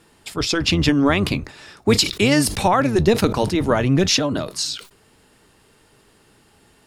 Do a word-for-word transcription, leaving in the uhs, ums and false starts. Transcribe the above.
for search engine ranking, which is part of the difficulty of writing good show notes.